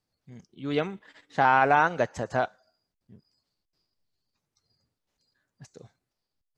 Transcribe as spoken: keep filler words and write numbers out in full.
यूयं शालां गच्छथ। अस्तु।